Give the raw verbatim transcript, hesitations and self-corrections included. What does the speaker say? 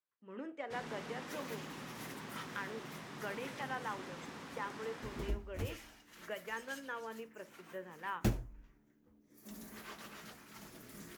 म्हणून त्याला गजाचं मूळ आणून गणेशाला लावलं. त्यामुळे तो देव गणेश गजानन नावाने प्रसिद्ध झाला.